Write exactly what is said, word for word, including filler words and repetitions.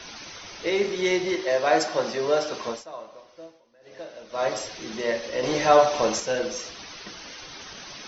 A V A D advise consumers to consult a doctor for medical advice if they have any health concerns.